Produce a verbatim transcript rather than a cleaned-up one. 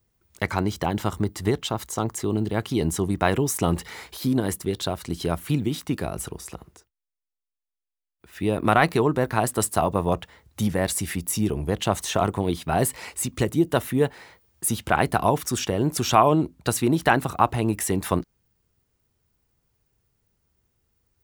Er kann nicht einfach mit Wirtschaftssanktionen reagieren, so wie bei Russland. China ist wirtschaftlich ja viel wichtiger als Russland. Für Mareike Olberg heißt das Zauberwort Diversifizierung. Wirtschaftsjargon, ich weiß. Sie plädiert dafür, sich breiter aufzustellen, zu schauen, dass wir nicht einfach abhängig sind von